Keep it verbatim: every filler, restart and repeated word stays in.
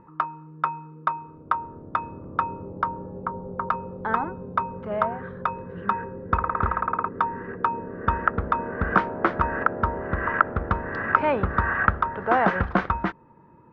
Okej, då börjar vi.